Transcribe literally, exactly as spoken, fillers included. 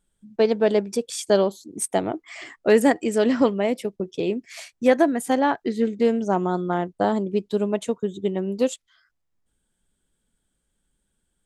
Beni bölebilecek kişiler olsun istemem. O yüzden izole olmaya çok okeyim. Ya da mesela üzüldüğüm zamanlarda hani bir duruma çok üzgünümdür.